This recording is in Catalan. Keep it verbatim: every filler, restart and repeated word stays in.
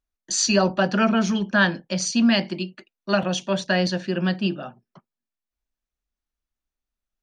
Si el patró resultant és simètric, la resposta és afirmativa.